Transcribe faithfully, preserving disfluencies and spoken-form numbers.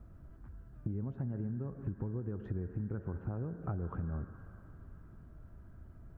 Iremos añadiendo el polvo de óxido de zinc reforzado al eugenol.